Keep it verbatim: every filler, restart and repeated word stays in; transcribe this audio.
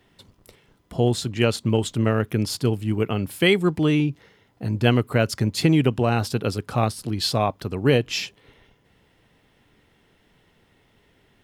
Polls suggest most Americans still view it unfavorably, and Democrats continue to blast it as a costly sop to the rich.